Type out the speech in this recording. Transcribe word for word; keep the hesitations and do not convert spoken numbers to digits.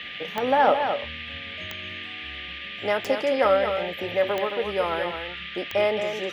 Hello. Now take your yarn, and if you've never worked with yarn, the end is